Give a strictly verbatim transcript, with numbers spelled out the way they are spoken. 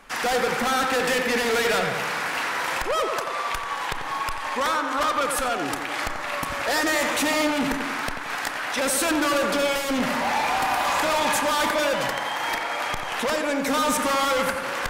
David Parker, Deputy Leader. Woo. Grant Robertson, Annette King, Jacinda Ardern, Phil Twyford, Clayton Cosgrove,